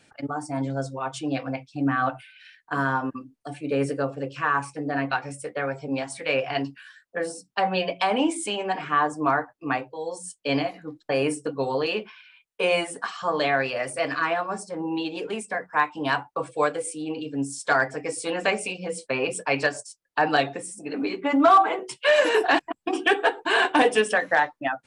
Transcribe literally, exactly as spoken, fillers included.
in Los Angeles watching it when it came out um, a few days ago for the cast. And then I got to sit there with him yesterday. And there's, I mean, any scene that has Mark Michaels in it, who plays the goalie, is hilarious. And I almost immediately start cracking up before the scene even starts. Like as soon as I see his face, I just, I'm like, this is going to be a good moment. I just start cracking up.